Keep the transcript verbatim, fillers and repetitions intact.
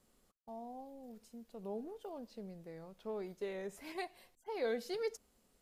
어, 진짜 너무 좋은 취미인데요. 저 이제 새, 새 열심히